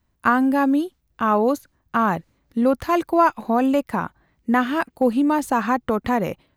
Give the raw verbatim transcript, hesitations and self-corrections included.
ᱟᱝᱜᱟᱢᱤ, ᱟᱣᱚᱥ ᱟᱨ ᱞᱳᱛᱷᱟᱞ ᱠᱚᱣᱟᱜ ᱦᱚᱲ ᱞᱮᱠᱷᱟ ᱱᱟᱦᱟᱜ ᱠᱳᱦᱤᱢᱟ ᱥᱟᱦᱟᱨ ᱴᱚᱴᱷᱟ ᱨᱮ